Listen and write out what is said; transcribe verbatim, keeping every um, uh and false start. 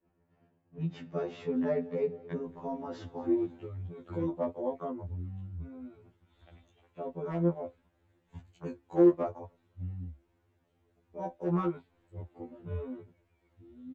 Which bus should I take to Commerce Point?行くのかわかんの。うん。さすがにも、行こうだろ。わっこまん。わっこまん。うん。